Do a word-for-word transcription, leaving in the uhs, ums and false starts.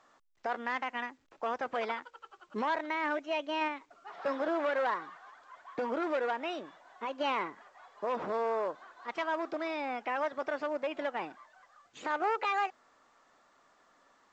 तोर नाटा काना कह तो पहला। मोर ना होची आज्ञा टुंगरू बरुआ। टुंगरू बरुआ नहीं आज्ञा। ओहो अच्छा बाबू तुम्हें कागज पत्र सब देइथिलो काहे? सबू कागज